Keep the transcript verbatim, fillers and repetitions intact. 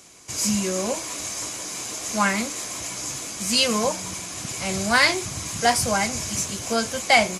zero, one, zero, and one plus one is equal to ten.